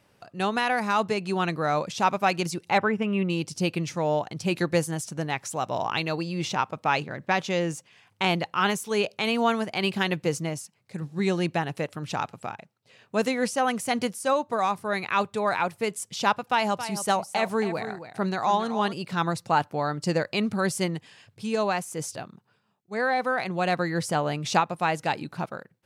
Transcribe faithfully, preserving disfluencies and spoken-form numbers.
No matter how big you want to grow, Shopify gives you everything you need to take control and take your business to the next level. I know we use Shopify here at Betches, and honestly, anyone with any kind of business could really benefit from Shopify. Whether you're selling scented soap or offering outdoor outfits, Shopify helps Shopify you helps sell, you sell everywhere, everywhere. From their From all-in-one all- e-commerce platform to their in-person P O S system. Wherever and whatever you're selling, Shopify's got you covered.